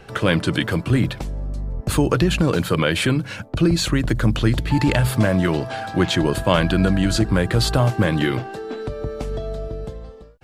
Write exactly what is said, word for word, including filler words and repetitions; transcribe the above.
claim to be complete. For additional information, please read the complete P D F manual, which you will find in the Music Maker Start menu.